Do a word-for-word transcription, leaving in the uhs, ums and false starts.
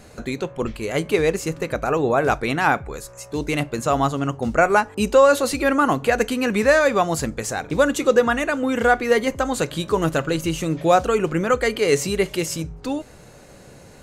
gratuitos, porque hay que ver si este catálogo vale la pena, pues si tú tienes pensado más o menos comprarla y todo eso. Así que mi hermano, quédate aquí en el video y vamos a empezar. Y bueno chicos, de manera muy rápida ya estamos aquí con nuestra PlayStation cuatro, y lo primero que hay que decir es que si tú